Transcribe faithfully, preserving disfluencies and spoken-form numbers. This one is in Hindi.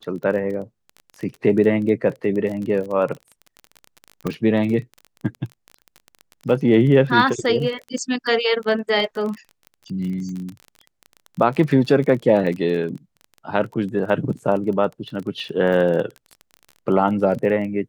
चलता रहेगा, सीखते भी रहेंगे, करते भी रहेंगे और खुश भी रहेंगे। बस यही है हाँ फ्यूचर सही है, जिसमें करियर बन जाए तो। का। बाकी फ्यूचर का क्या है कि हर कुछ हर कुछ साल के बाद कुछ ना कुछ प्लान्स आते रहेंगे,